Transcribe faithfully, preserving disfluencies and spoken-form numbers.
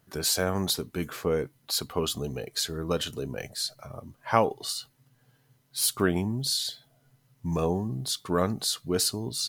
the sounds that Bigfoot supposedly makes or allegedly makes. Um, howls, screams, moans, grunts, whistles,